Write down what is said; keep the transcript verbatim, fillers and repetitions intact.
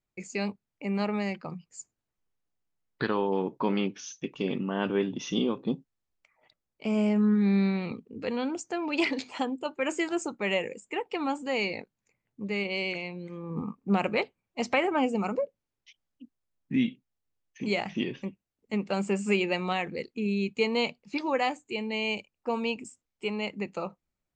Colección enorme de cómics. Pero cómics de que Marvel, D C o qué. Em, bueno, no estoy muy al tanto, pero sí es de superhéroes. Creo que más de, de em, Marvel. ¿Spider-Man es de Marvel? Sí, sí, Ya. sí es. En- Entonces sí, de Marvel. Y tiene figuras, tiene cómics, tiene de todo.